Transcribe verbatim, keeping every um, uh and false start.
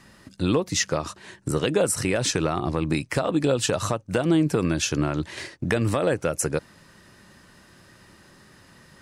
לא תשכח, זה רגע הזכייה שלה, אבל בעיקר בגלל שאחת דנה אינטרנשיונל גנבה לה את ההצגה.